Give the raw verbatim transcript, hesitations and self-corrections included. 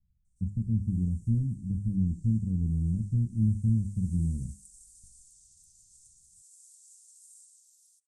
Esta configuración deja en el centro del enlace una zona jardinada.